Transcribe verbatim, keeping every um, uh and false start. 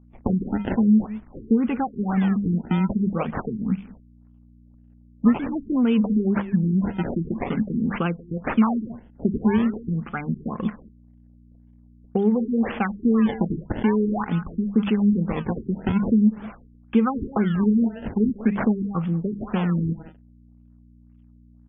injections through the gut lining and into the bloodstream. This can lead to those immune-specific symptoms like eczema, fatigue, and brain fog. All of these factors, the bacteria and pathogens of our digestive system, give us a really clear picture of what's going on.